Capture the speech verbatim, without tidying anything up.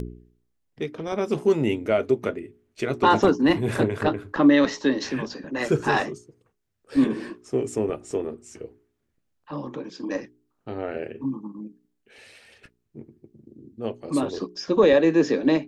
で、必ず本人がどっかでちらっと出て、あ、そうですね。かか仮名を出演してますよね。そうそうはい。そうそううん、そうそうなんそうなんですよ。あ、本当ですね。はい。うん、なんかまあ、その、すすごいあれですよね。